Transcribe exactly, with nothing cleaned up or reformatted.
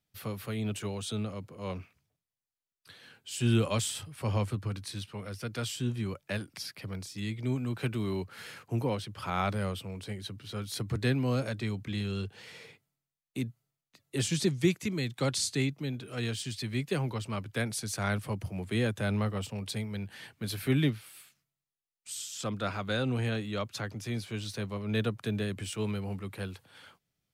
for, for enogtyve år siden og, og syede også for hoffet på det tidspunkt. Altså, der, der syede vi jo alt, kan man sige. Ikke? Nu, nu kan du jo... Hun går også i Prada og sådan nogle ting, så, så, så på den måde er det jo blevet et... Jeg synes, det er vigtigt med et godt statement, og jeg synes, det er vigtigt, at hun går så meget på dansk design for at promovere Danmark og sådan nogle ting, men, men selvfølgelig... som der har været nu her i optakten til hendes fødselsdag, hvor netop den der episode med, hvor hun blev kaldt